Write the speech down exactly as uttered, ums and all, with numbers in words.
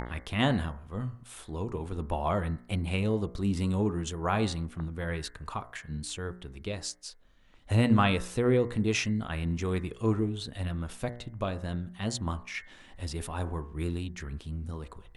I can, however, float over the bar and inhale the pleasing odors arising from the various concoctions served to the guests. And in my ethereal condition, I enjoy the odors and am affected by them as much as if I were really drinking the liquid.